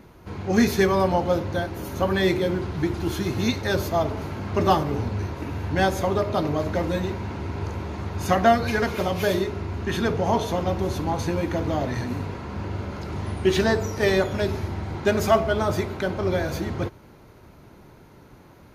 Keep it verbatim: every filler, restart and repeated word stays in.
ਉਹੀ ਸੇਵਾ ਦਾ ਮੌਕਾ ਦਿੱਤਾ। ਸਭ ਨੇ ਇਹ ਕਿਹਾ ਵੀ ਤੁਸੀਂ ਹੀ ਇਸ ਸਾਲ ਪ੍ਰਧਾਨ ਰਹੋਗੇ। ਮੈਂ ਸਭ ਦਾ ਧੰਨਵਾਦ ਕਰਦਾ ਜੀ। ਸਾਡਾ ਜਿਹੜਾ ਕਲੱਬ ਹੈ ਜੀ ਪਿਛਲੇ ਬਹੁਤ ਸਾਲਾਂ ਤੋਂ ਸਮਾਜ ਸੇਵਾ ਹੀ ਕਰਦਾ ਆ ਰਿਹਾ ਜੀ। ਪਿਛਲੇ ਆਪਣੇ ਤਿੰਨ ਸਾਲ ਪਹਿਲਾਂ ਅਸੀਂ ਇੱਕ ਕੈਂਪ ਲਗਾਇਆ ਸੀ।